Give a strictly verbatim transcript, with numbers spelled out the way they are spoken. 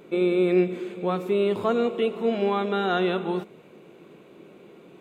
وفي خلقكم وما يبث